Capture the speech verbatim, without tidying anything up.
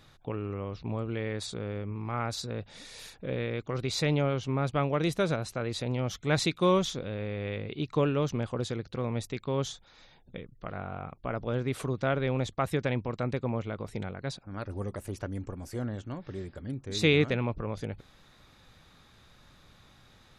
con los muebles eh, más, eh, eh, con los diseños más vanguardistas hasta diseños clásicos eh, y con los mejores electrodomésticos eh, para, para poder disfrutar de un espacio tan importante como es la cocina en la casa. Además, recuerdo que hacéis también promociones, ¿no? Periódicamente. Sí, tenemos promociones.